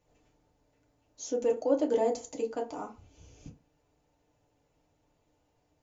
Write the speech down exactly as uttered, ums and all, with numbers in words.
супер кот играет в три кота